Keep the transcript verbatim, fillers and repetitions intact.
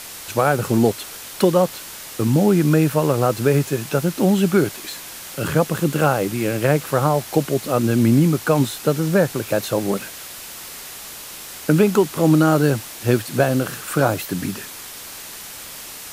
zwaardige lot, totdat een mooie meevaller laat weten dat het onze beurt is. Een grappige draai die een rijk verhaal koppelt aan de minieme kans dat het werkelijkheid zal worden. Een winkelpromenade heeft weinig fraais te bieden.